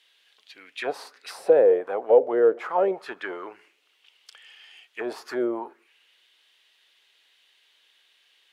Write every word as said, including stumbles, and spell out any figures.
to just say that what we're trying to do is to